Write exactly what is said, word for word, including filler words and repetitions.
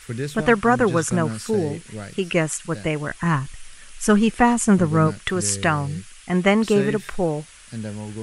For this but one, their brother was no fool. Say, right, he guessed what they were at. So he fastened the rope to a stone and then gave it a pull. And then we'll go